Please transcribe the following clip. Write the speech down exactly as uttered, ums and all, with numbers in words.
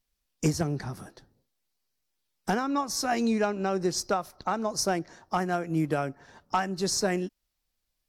is uncovered. And I'm not saying you don't know this stuff. I'm not saying I know it and you don't. I'm just saying